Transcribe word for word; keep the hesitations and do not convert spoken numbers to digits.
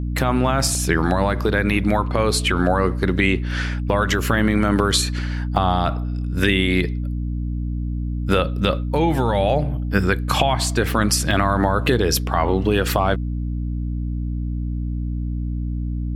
come less. You're more likely to need more posts. You're more likely to be larger framing members. Uh, the the the overall the cost difference in our market is probably a five.